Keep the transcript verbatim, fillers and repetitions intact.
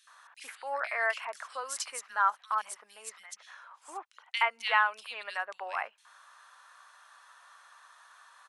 Before Eric had closed his mouth on his amazement, whoop, and down came another boy.